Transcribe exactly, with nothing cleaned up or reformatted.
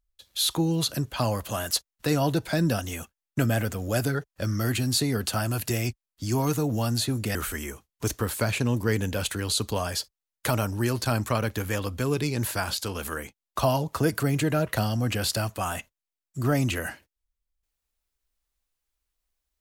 Schools and power plants, they all depend on you. No matter the weather, emergency, or time of day, you're the ones who get it for you. With professional-grade industrial supplies, count on real-time product availability and fast delivery. Call, click Grainger dot com, or just stop by. Grainger.